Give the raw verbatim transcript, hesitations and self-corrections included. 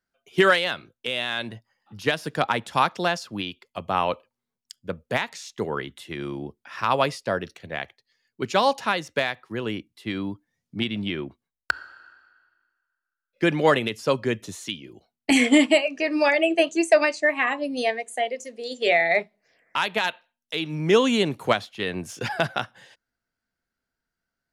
here I am. And Jessica, I talked last week about the backstory to how I started Connect, which all ties back really to meeting you. Good morning. It's so good to see you. Good morning. Thank you so much for having me. I'm excited to be here. I got a million questions.